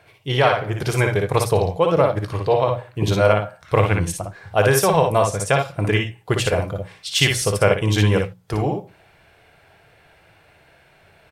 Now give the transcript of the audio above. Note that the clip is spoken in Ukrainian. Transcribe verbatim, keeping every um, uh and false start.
І як відрізнити простого кодера від крутого інженера-програміста. А для цього в нас в гостях Андрій Кучеренко, Chief Software Engineer ТУ.